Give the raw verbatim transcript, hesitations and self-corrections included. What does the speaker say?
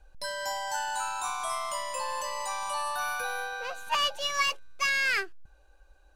메시지 왔다.